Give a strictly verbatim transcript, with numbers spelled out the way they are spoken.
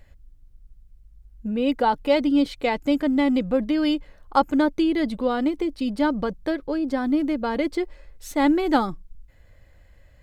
में गाह्कै दियें शकैतें कन्नै निब्बड़दे होई अपना धीरज गोआने ते चीजां बद्तर होई जाने दे बारे च सैह्मे दा आं।